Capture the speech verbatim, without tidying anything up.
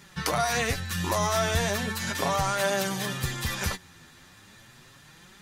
Break my mind.